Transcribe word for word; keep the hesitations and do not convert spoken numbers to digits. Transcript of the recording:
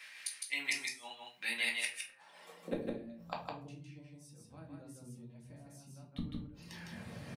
Amazon, B N F. É, a contingência, validação de N F é assinatura.